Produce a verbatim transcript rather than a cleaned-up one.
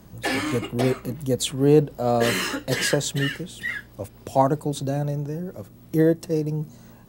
So it, get rid, it gets rid of excess mucus, of particles down in there, of irritating